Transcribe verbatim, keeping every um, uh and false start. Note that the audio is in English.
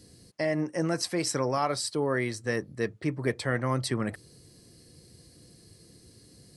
And and let's face it, a lot of stories that, that people get turned on to when it